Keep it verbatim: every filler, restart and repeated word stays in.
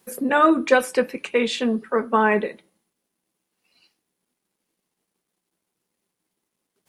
There was no justification provided.